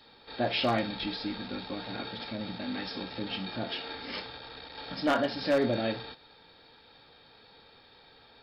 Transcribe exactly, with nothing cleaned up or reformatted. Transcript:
that shine that you see that those both have, just to kind of get that nice little finishing touch. It's not necessary, but I